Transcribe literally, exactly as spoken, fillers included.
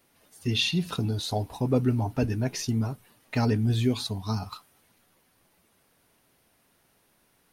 Ces chiffres ne sont probablement pas des maxima car les mesures sont rares.